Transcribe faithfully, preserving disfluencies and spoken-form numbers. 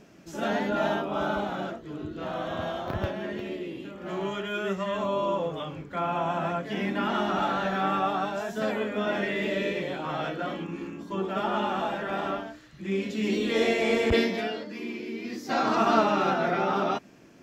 सलावतुल्लाह अलैहि। दूर हो हमका किनारा सरवरे आलम खुदारा, दीजिए जल्दी सहारा।